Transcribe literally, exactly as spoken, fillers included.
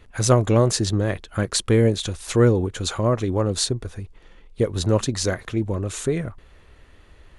As our glances met, I experienced a thrill which was hardly one of sympathy, yet was not exactly one of fear.